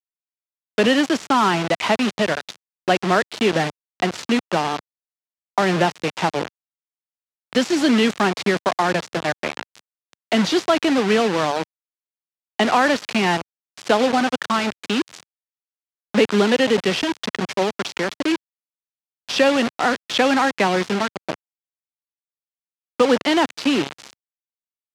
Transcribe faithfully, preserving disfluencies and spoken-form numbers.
But it is a sign that heavy hitters like Mark Cuban and Snoop Dogg are investing heavily. This is a new frontier for artists and their fans. And just like in the real world, an artist can sell a one-of-a-kind piece, make limited editions to control for scarcity, show in art, show in art galleries and marketplaces. But with N F Ts,